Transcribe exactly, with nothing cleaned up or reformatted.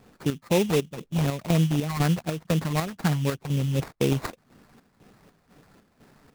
through COVID, but, you know, and beyond. I spent a lot of time working in this space